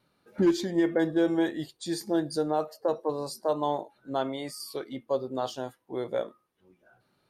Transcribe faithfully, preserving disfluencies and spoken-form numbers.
Jeśli nie będziemy ich cisnąć zanadto, pozostaną na miejscu i pod naszym wpływem